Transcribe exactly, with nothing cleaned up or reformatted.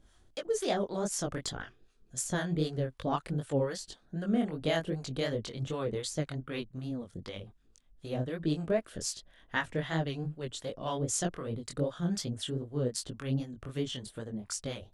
It was the outlaws' supper time, the sun being their clock in the forest, and the men were gathering together to enjoy their second great meal of the day, the other being breakfast, after having which they always separated to go hunting through the woods to bring in the provisions for the next day.